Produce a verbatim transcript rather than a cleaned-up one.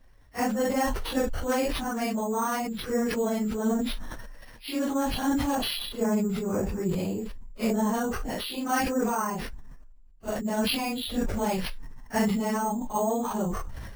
As the death took place on a malign spiritual influence, she was left untouched during two or three days, in the hope that she might revive. But no change took place, and now all hope